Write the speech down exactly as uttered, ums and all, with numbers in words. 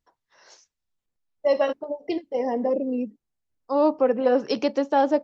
De verdad, como que no te dejan dormir. Oh, por Dios. ¿Y qué te estabas